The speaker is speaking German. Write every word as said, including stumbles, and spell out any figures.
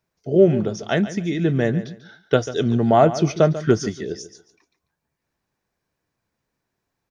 Brom das einzige Element, das im Normalzustand flüssig ist.